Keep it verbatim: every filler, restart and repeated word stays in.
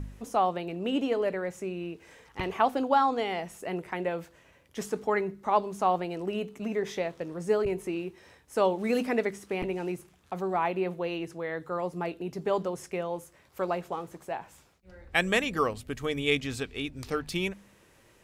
solving and media literacy and health and wellness and kind of just supporting problem solving and lead leadership and resiliency. So really kind of expanding on these a variety of ways where girls might need to build those skills for lifelong success. And many girls between the ages of eight and thirteen